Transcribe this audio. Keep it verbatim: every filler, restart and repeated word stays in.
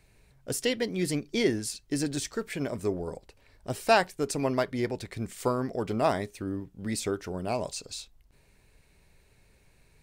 A statement using is is a description of the world, a fact that someone might be able to confirm or deny through research or analysis.